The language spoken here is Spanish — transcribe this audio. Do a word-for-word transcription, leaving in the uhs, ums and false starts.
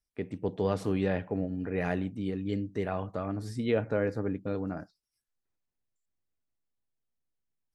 que tipo toda su vida es como un reality, el día enterado estaba. No sé si llegaste a ver esa película alguna vez.